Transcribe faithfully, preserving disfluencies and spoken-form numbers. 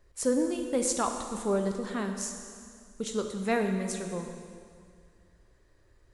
Suddenly they stopped before a little house, which looked very miserable.